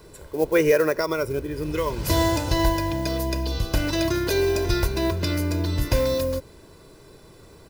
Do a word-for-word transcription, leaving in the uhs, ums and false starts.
¿Cómo puedes llegar a una cámara si no tienes un dron?